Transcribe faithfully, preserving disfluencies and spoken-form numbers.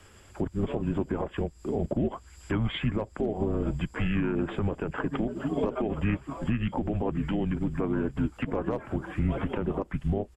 pour l'ensemble des opérations en cours. Il y a aussi l'apport euh, depuis euh, ce matin très tôt, l'apport des hélicobombardiers d'eau au niveau de la de Tipaza pour essayer d'éteindre rapidement